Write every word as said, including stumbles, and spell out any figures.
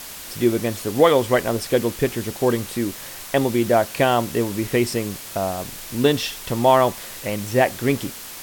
to do against the Royals. Right now, the scheduled pitchers, according to M L B dot com, they will be facing uh, Lynch tomorrow and Zach Greinke